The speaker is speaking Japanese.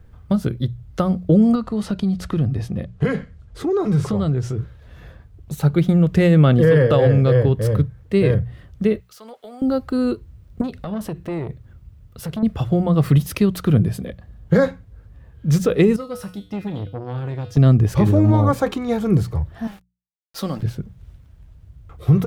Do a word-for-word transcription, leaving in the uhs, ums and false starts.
まず一旦音楽を先に作るんですね。え、そうなんですか？そうなんです。作品のテーマに沿った音楽を作って、えーえーえー、でその音楽に合わせて先にパフォーマーが振り付けを作るんですね。え、実は映像が先っていうふうに思われがちなんですけれども、パフォーマーが先にやるんですか？はい、そうなんです。本当